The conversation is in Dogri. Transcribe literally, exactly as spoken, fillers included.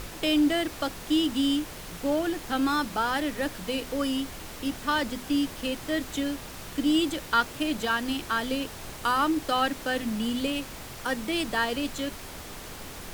टेंडर पक्की गी गोल थमां बाह्र रखदे होई हिफाजती खेतर च क्रीज आखे जाने आह्‌ले आम तौर पर नीले अद्धे दायरे च